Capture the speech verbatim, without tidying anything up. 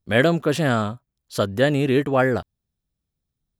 Madam कशें आहा, सध्या न्ही रेट वाडला.